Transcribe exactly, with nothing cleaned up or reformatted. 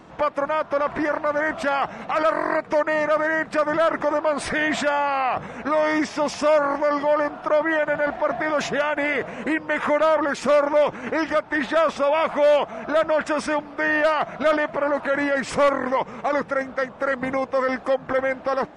Patronato, la pierna derecha a la ratonera derecha del arco de Mansilla. Lo hizo Sordo, el gol entró bien en el partido Gianni. Inmejorable Sordo, el gatillazo abajo. La noche se hundía, la lepra lo quería y Sordo a los treinta y tres minutos del complemento, a los